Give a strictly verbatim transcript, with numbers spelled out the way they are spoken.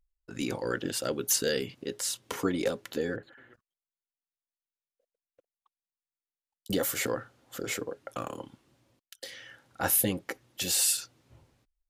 the hardest, I would say. It's pretty up there. Yeah, for sure. For sure. Um, I think just